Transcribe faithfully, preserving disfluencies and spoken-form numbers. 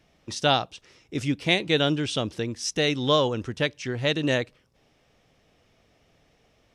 stops. If you can't get under something, stay low and protect your head and neck.